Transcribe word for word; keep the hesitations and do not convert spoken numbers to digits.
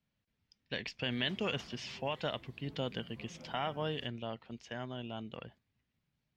La eksperimento estis forte apogita de registaroj en la koncernaj landoj.